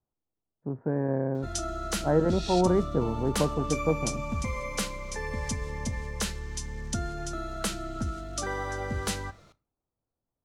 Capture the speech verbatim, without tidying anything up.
Entonces, ahí tenés para aburrirte, pues, voy a jugar cualquier cosa.